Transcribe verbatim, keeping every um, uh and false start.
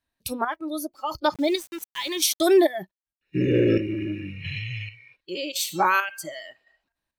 Tomatensoße braucht noch mindestens eine Stunde. Hm. Ich warte.